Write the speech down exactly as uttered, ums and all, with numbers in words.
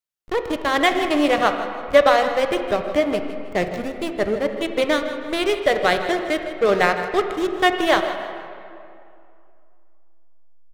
तो ठिकाना ही नहीं रहा जब आयुर्वेदिक डॉक्टर ने सर्जरी की जरूरत के बिना मेरी सर्वाइकल सिस्ट प्रोलैप्स को ठीक कर दिया।